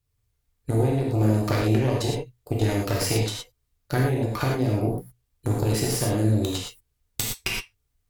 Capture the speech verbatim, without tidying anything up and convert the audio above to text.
niwenda kuguma nokareebera gye kugira ngu katsya gye kandi nokuhamya ngu nokoresa esaano nungi.